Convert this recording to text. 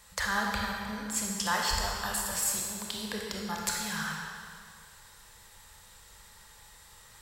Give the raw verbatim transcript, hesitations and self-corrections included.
Talplatten sind leichter als das sie umgebende Material.